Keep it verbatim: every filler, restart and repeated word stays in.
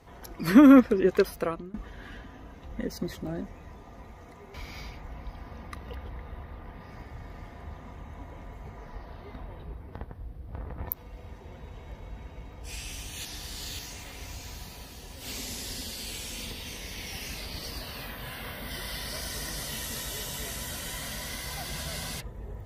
Это странно. Я смешная.